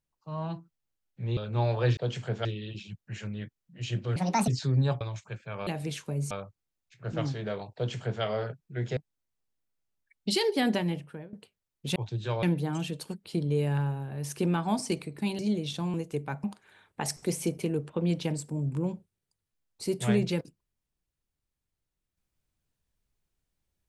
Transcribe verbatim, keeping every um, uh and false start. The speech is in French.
Hein. Mais euh, non, en vrai, j'ai- toi, tu préfères. j'ai- j'ai- J'en ai, j'ai pas J'en ai pas assez de souvenirs. Non, je préfère, euh, J'avais choisi. je préfère Hmm. celui d'avant. Toi, tu préfères euh, lequel? J'aime bien Daniel Craig. J'aime Pour te dire, euh, j'aime bien. Je trouve qu'il est. euh, Ce qui est marrant, c'est que quand il dit, les gens n'étaient pas contents parce que c'était le premier James Bond blond. C'est tous les ouais. James